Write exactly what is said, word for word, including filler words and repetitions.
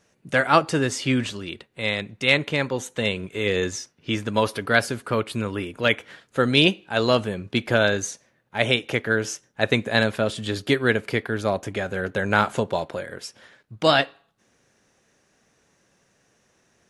they're out to this huge lead, and Dan Campbell's thing is he's the most aggressive coach in the league. Like, for me, I love him because I hate kickers. I think the N F L should just get rid of kickers altogether. They're not football players. But